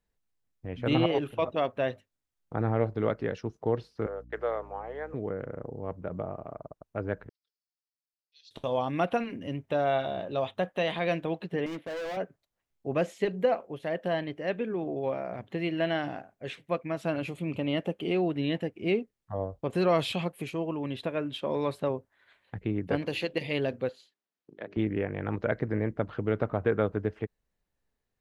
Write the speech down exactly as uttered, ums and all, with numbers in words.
ماشي، انا دي هروح الفترة بتاعتها. انا هروح دلوقتي اشوف كورس آه، كده معين و... وابدا بقى اذاكر. هو عامة انت لو احتجت اي حاجة انت ممكن تلاقيني في اي وقت، وبس ابدأ وساعتها نتقابل وهبتدي اللي انا اشوفك مثلا، اشوف امكانياتك ايه ودنيتك ايه، اه وابتدي ارشحك في شغل ونشتغل ان شاء الله سوا. اكيد فانت اكيد. شد حيلك بس. اكيد يعني انا متاكد ان انت بخبرتك هتقدر تضيف لي